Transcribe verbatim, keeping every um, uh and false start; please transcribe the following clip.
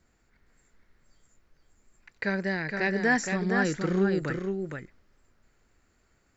когда когда сломают рубль